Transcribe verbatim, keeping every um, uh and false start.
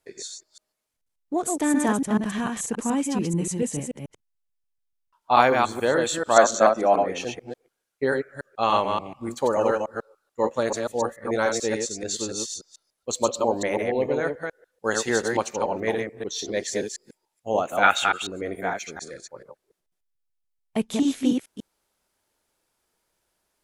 What stands out and perhaps surprised you in this visit? I was very surprised about the automation here. Um, we've toured other door plants before in the United States, and this was was much more manual over there, whereas here it's much more automated, which makes it a whole lot faster from the manufacturing standpoint. A key feat